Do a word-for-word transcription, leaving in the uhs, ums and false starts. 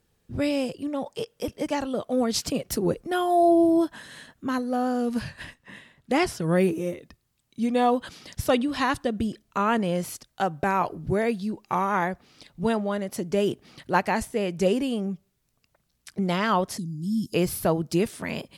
red, you know, it, it, it got a little orange tint to it. No, my love, that's red, you know? So you have to be honest about where you are when wanting to date. Like I said, dating now to me is so different.